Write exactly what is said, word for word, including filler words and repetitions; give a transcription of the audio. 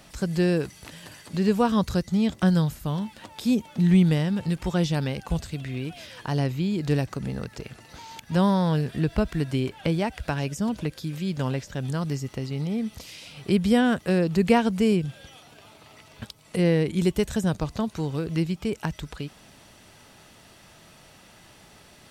de, de devoir entretenir un enfant qui lui-même ne pourrait jamais contribuer à la vie de la communauté. Dans le peuple des Eyak, par exemple, qui vit dans l'extrême nord des États-Unis, eh bien, euh, de garder, euh, il était très important pour eux d'éviter à tout prix